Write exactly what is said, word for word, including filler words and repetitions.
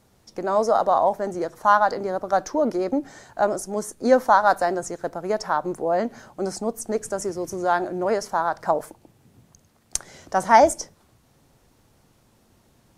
Genauso aber auch, wenn Sie Ihr Fahrrad in die Reparatur geben. Ähm, es muss Ihr Fahrrad sein, das Sie repariert haben wollen. Und es nutzt nichts, dass Sie sozusagen ein neues Fahrrad kaufen. Das heißt,